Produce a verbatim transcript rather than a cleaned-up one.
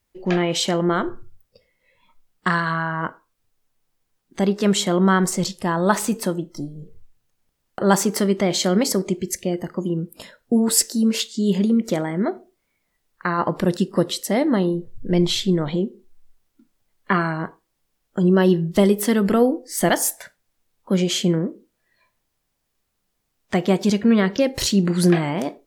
kuna je šelma a tady těm šelmám se říká lasicovití. Lasicovité šelmy jsou typické takovým úzkým štíhlým tělem a oproti kočce mají menší nohy a oni mají velice dobrou srst, kožešinu. Tak já ti řeknu nějaké příbuzné